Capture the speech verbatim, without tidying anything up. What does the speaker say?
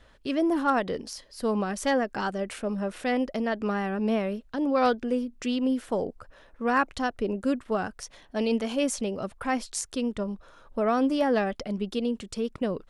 Even the Hardens, so Marcella gathered from her friend and admirer Mary, unworldly, dreamy folk, wrapped up in good works and in the hastening of Christ's kingdom, were on the alert and beginning to take note.